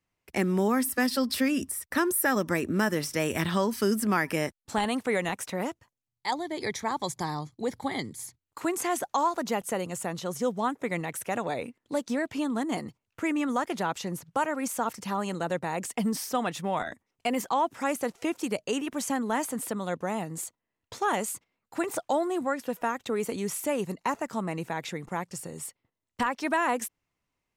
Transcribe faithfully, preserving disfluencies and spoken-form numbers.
and more special treats. Come celebrate Mother's Day at Whole Foods Market. Planning for your next trip? Elevate your travel style with Quince. Quince has all the jet-setting essentials you'll want for your next getaway, like European linen, premium luggage options, buttery soft Italian leather bags, and so much more. And is all priced at fifty to eighty percent less than similar brands. Plus, Quince only works with factories that use safe and ethical manufacturing practices. Pack your bags